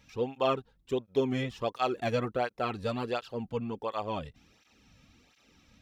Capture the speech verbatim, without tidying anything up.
সোমবার চোদ্দ মে সকাল এগারোটায় তার জানাজা সম্পন্ন করা হয়।